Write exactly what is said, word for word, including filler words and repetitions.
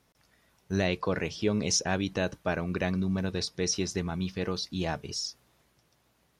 La ecorregión es hábitat para un gran número de especies de mamíferos y aves.